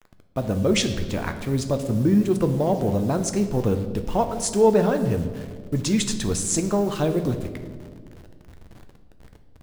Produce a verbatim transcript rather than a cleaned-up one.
But the motion picture actor is but the mood of the mob or the landscape or the department store behind him, reduced to a single hieroglyphic.